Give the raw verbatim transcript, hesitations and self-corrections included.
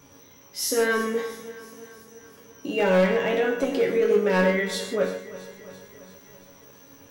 some yarn. I don't think it really matters what